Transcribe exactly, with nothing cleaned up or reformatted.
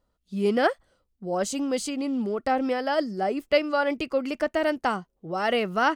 ಏನ washing ಮೆಷಿನಿನ್ motor ಮ್ಯಾಲ life time warranty ಕೊಡ್ಲಿಕತ್ತಾರಂತ, ವಾರೆವ್ಹಾ!